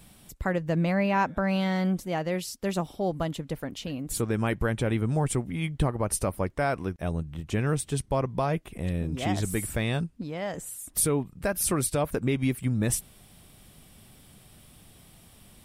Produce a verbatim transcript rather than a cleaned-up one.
It's part of the Marriott brand. Yeah, there's there's a whole bunch of different chains. So they might branch out even more. So you talk about stuff like that. Like Ellen DeGeneres just bought a bike, and yes. she's a big fan. Yes. So that's sort of stuff that maybe if you missed